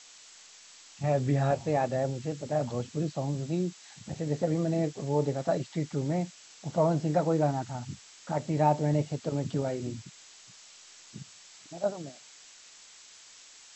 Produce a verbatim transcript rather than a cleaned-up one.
है बिहार से याद आया मुझे, पता है भोजपुरी सॉन्ग भी ऐसे, जैसे अभी मैंने वो देखा था स्ट्रीट टू में, वो पवन सिंह का कोई गाना था, काटी रात मैंने खेतों में क्यों आई नहीं, सुना था तुमने?